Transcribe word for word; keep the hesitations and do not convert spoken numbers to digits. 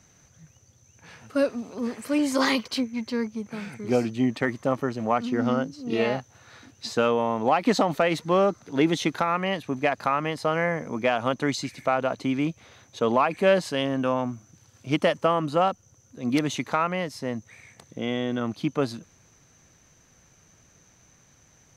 But please like Junior Turkey Thumpers. Go to Junior Turkey Thumpers and watch mm-hmm. your hunts. Yeah. yeah. So um, like us on Facebook. Leave us your comments. We've got comments on there. We got hunt three sixty-five dot T V. So like us and um, hit that thumbs up and give us your comments and and um, keep us